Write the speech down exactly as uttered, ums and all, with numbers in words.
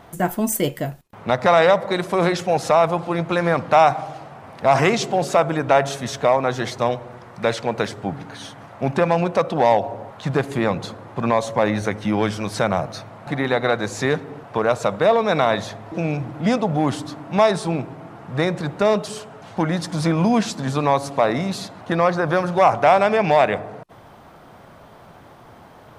da Fonseca. Naquela época, ele foi o responsável por implementar a responsabilidade fiscal na gestão das contas públicas. Um tema muito atual que defendo para o nosso país aqui hoje no Senado. Queria lhe agradecer por essa bela homenagem, um lindo busto, mais um, dentre tantos políticos ilustres do nosso país que nós devemos guardar na memória.